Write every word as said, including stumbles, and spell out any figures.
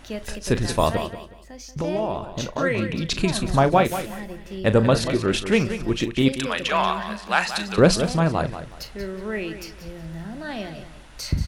said his father. The law and argued each case with my wife, and the muscular strength which it gave to my jaw has lasted the rest of my life.